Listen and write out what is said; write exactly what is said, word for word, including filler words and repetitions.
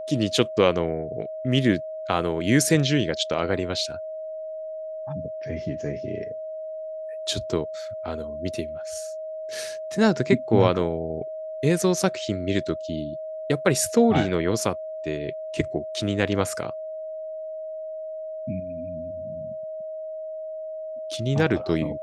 気にちょっとあの、見る、あの、優先順位がちょっと上がりました。ぜひぜひ。ちょっと、あの、見てみます。ってなると結構あの、映像作品見るとき、やっぱりストーリーの良さって結構気になりますか？はい、うーん気になるという